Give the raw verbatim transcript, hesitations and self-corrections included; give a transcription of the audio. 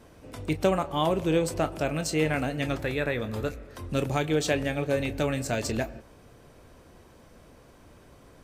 ഇത്തവണ ആ ഒരു ദുരവസ്ഥ തരണം ചെയ്യാനാണ് ഞങ്ങൾ തയ്യാറായി വന്നത്. നിർഭാഗ്യവശാൽ ഞങ്ങൾക്കതിന് ഇത്തവണയും സാധിച്ചില്ല.